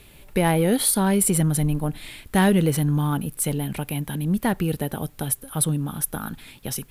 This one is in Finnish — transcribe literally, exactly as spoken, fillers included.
Jos saisi semmoisen niin kuin täydellisen maan itselleen rakentaa, niin mitä piirteitä ottaa asuinmaastaan ja sitten